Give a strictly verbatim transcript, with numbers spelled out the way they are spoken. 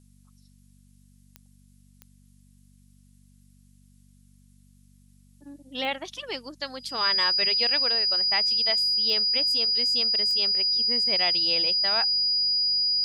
La verdad es que me gusta mucho Ana, pero yo recuerdo que cuando estaba chiquita siempre, siempre, siempre, siempre quise ser Ariel. Estaba